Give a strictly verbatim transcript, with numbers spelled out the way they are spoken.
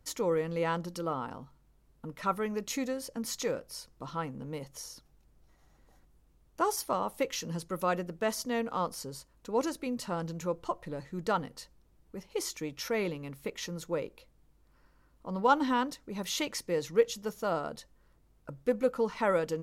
Historian Leander Delisle, uncovering the Tudors and Stuarts behind the myths. Thus far, fiction has provided the best-known answers to what has been turned into a popular whodunit, with history trailing in fiction's wake. On the one hand, we have Shakespeare's Richard the Third, a biblical Herod and